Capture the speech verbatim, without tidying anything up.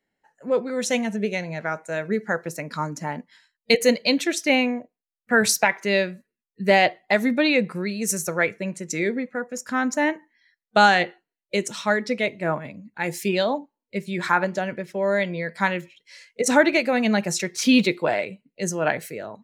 what we were saying at the beginning about the repurposing content, it's an interesting perspective that everybody agrees is the right thing to do, repurpose content, but it's hard to get going. I feel if you haven't done it before and you're kind of, it's hard to get going in like a strategic way is what I feel.